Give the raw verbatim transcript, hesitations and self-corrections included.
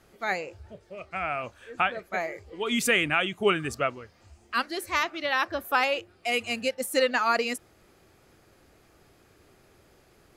Fight. Wow. How, fight. What are you saying? How are you calling this bad boy? I'm just happy that I could fight and, and get to sit in the audience.